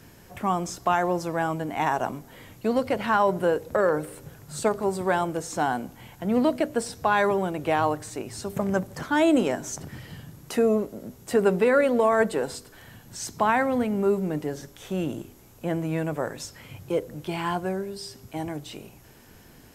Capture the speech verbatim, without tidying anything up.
Electron spirals around an atom. You look at how the Earth circles around the sun, and you look at the spiral in a galaxy. So from the tiniest to, to the very largest, spiraling movement is key in the universe. It gathers energy.